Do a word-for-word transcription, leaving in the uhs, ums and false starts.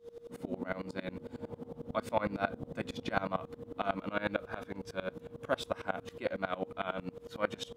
four rounds in, I find that they just jam up, um, and I end up having to press the hatch, get them out, um, so I just